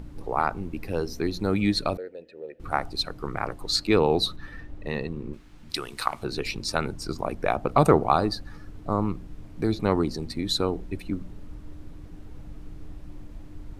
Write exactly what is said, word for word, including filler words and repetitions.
Latin because there's no use other than to really practice our grammatical skills and doing composition sentences like that. But otherwise, um, there's no reason to. So if you